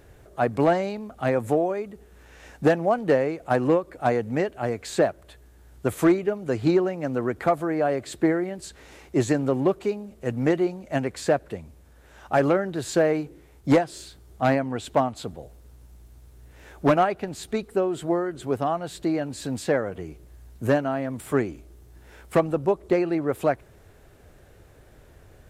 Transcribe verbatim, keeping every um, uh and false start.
I blame, I avoid. Then one day I look, I admit, I accept. The freedom, the healing, and the recovery I experience is in the looking, admitting, and accepting. I learn to say, yes, I am responsible. When I can speak those words with honesty and sincerity, then I am free. From the book Daily Reflection.